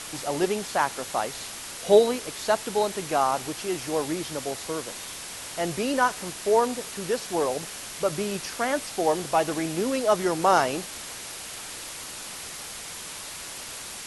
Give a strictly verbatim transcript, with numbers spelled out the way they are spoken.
is a living sacrifice, wholly acceptable unto God, which is your reasonable service. And be not conformed to this world, but be transformed by the renewing of your mind,